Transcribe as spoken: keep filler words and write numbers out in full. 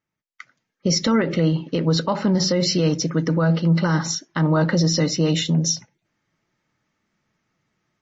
Historically, it was often associated with the working class and workers' associations.